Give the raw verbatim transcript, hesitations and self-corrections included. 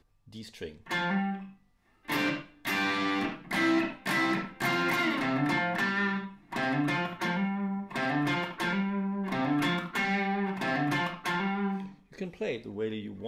D string. You can play it the way that you want.